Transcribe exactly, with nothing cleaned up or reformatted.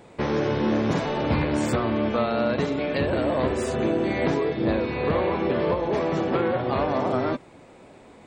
Somebody else would have broken both of her arms.